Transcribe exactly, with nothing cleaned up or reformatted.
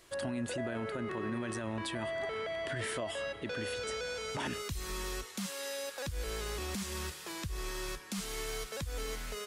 Strong and Fit by Antoine pour de nouvelles aventures, plus fort et plus fit. Bam!